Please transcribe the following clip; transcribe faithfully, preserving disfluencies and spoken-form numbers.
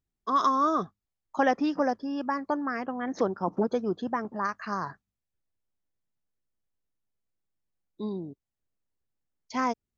อ๋ออ๋อคนละที่คนละที่บ้านต้นไม้ตรงนั้นสวนเขาพลูจะอยู่ที่บางพระค่ะอืมใช่